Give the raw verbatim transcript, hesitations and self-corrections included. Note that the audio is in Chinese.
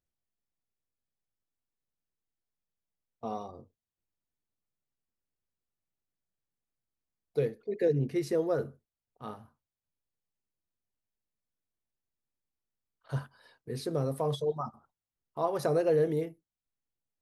啊，对，这个你可以先问啊，没事嘛，那放松嘛。好，我想那个人名。